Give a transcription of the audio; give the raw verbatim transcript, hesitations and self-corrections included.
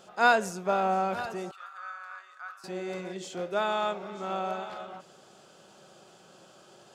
از وقتی که هیئتی شدم من